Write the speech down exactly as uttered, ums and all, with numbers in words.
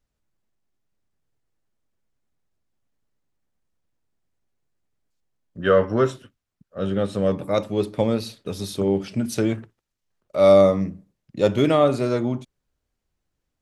Ja, Wurst. Also ganz normal Bratwurst, Pommes. Das ist so Schnitzel. Ähm, ja, Döner, sehr, sehr gut.